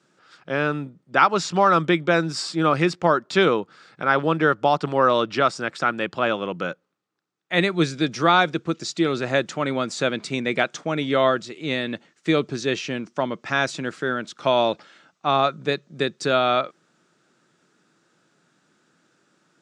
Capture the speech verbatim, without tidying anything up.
And that was smart on Big Ben's, you know, his part too. And I wonder if Baltimore will adjust next time they play a little bit. And it was the drive that put the Steelers ahead twenty-one seventeen. They got twenty yards in field position from a pass interference call uh, that that uh,